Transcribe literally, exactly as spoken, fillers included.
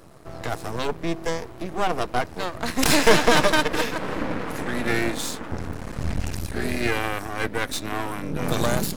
Cazador pito y guardataco. No. Three days, three uh, ibex now, and uh, the last